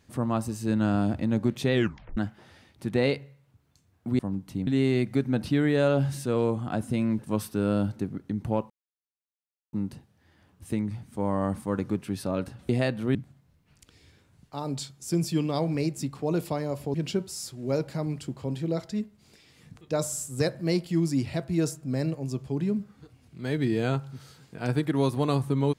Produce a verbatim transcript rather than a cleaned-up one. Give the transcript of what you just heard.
from us is in a in a good shape. Today we from the team really good material, so I think it was the the important thing for for the good result. We had re and since you now made the qualifier for championships, welcome to Kontiolahti. Does that make you the happiest man on the podium? Maybe, yeah. I think it was one of the most